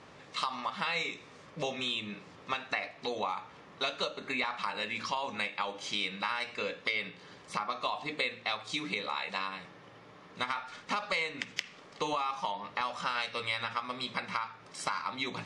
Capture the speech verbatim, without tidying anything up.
ทำให้โบมีนมันแตกตัวแล้วเกิดปฏิกิริยาผ่านเรดิคอลในแอลเคนได้เกิดเป็นสารประกอบที่เป็นแอลคิลเฮไลด์ได้นะครับถ้าเป็นตัวของแอลไคน์ตัวนี้นะครับมันมีพันธะสามอยู่